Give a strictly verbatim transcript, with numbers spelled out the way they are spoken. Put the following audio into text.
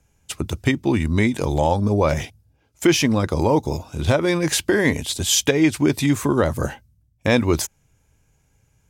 It's with the people you meet along the way. Fishing like a local is having an experience that stays with you forever. And with